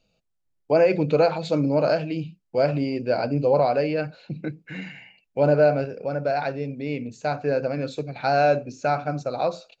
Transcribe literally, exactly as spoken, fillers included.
وانا ايه كنت رايح اصلا من ورا اهلي، واهلي ده قاعدين يدوروا عليا. وانا بقى وانا بقى قاعدين بيه من الساعه تمانية الصبح لحد الساعه خمسة العصر.